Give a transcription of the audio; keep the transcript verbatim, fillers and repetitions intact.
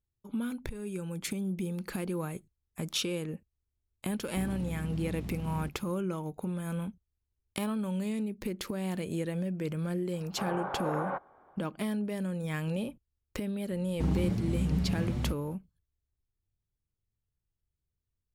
Jok man pe oyomo cwiny bim kadiwa acel, ento en oniang gire pi ngoo to oloko kumeno. En onong ngeyo ni pe twere ire me bedo maleng calo to, dok en bene oniang ni pe mire ni ebed leng calo to.